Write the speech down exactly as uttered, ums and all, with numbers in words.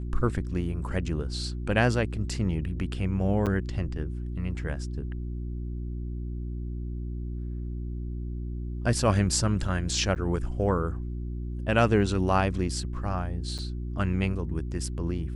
perfectly incredulous, but as I continued, he became more attentive and interested. I saw him sometimes shudder with horror, at others a lively surprise, unmingled with disbelief.